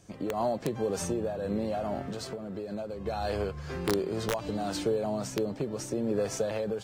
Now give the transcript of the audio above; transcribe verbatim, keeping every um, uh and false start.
You know, I want people to see that in me. I don't just want to be another guy who, who who's walking down the street. I want to see when people see me, they say, hey, there's